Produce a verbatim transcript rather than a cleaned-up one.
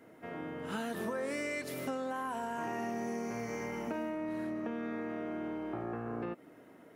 I'd wait for life.